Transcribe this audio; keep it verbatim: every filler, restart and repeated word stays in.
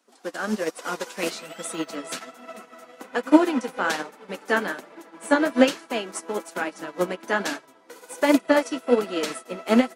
with under its arbitration procedures. According to File, McDonough, son of late famed sports writer Will McDonough, spent thirty-four years in N F L